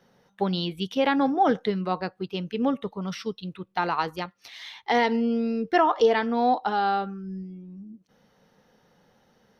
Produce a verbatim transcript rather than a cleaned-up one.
giapponesi, che erano molto in voga a quei tempi, molto conosciuti in tutta l'Asia. Ehm, però erano, uhm